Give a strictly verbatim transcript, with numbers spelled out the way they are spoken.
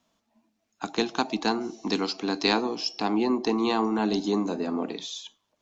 Aquel capitán de los plateados también tenía una leyenda de amores.